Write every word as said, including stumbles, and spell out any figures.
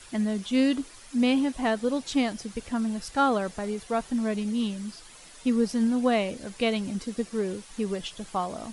and though Jude may have had little chance of becoming a scholar by these rough and ready means, he was in the way of getting into the groove he wished to follow.